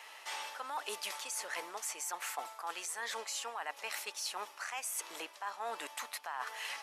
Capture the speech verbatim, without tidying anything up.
Comment éduquer sereinement ses enfants quand les injonctions à la perfection pressent les parents de toutes parts ?